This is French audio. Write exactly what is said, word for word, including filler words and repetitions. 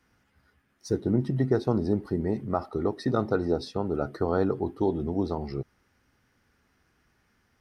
Cette multiplication des imprimés marque l'occidentalisation de la querelle autour de nouveaux enjeux.